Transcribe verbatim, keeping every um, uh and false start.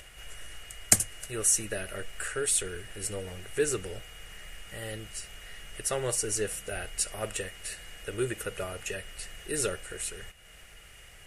you'll see that our cursor is no longer visible, and it's almost as if that object, the movie clipped object, is our cursor.